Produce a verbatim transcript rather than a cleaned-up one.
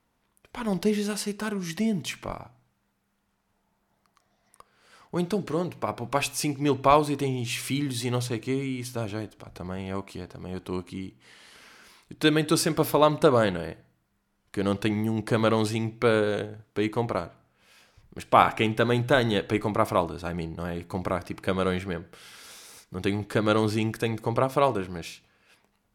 Pá, não estejas a aceitar os dentes, pá. Ou então pronto, pá, poupaste cinco mil paus e tens filhos e não sei o quê e isso dá jeito, pá, também é o que é, também eu estou aqui... Eu também estou sempre a falar muito bem, não é? Que eu não tenho nenhum camarãozinho para, para ir comprar. Mas pá, quem também tenha... Para ir comprar fraldas, I mean, não é? Comprar tipo camarões mesmo. Não tenho um camarãozinho que tenho de comprar fraldas, mas...